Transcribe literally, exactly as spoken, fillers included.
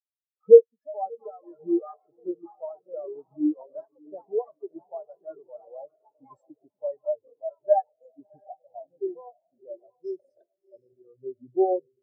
Put the five-star review up, put the five-star review on that. Now, if you want to put your five back over, by the way, you just stick your plate over like that, you pick up the whole thing, you go like this, and then you remove your board.